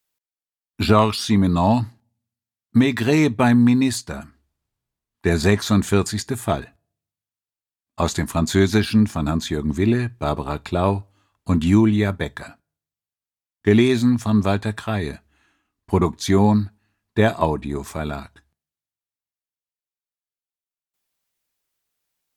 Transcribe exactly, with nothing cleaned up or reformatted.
Georges Simenon, Maigret beim Minister. Der sechsundvierzigste Fall. Aus dem Französischen von Hans-Jürgen Wille, Barbara Klau und Julia Becker. Gelesen von Walter Kreie. Produktion der Audio Verlag.